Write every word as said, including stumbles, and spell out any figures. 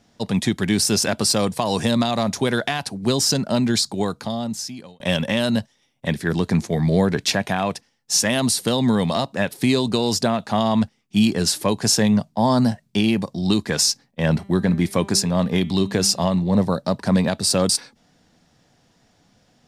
Helping to produce this episode. Follow him out on Twitter at Wilson underscore Conn, C O N N. And if you're looking for more to check out, Sam's Film Room up at field goals dot com. He is focusing on Abe Lucas, and we're going to be focusing on Abe Lucas on one of our upcoming episodes.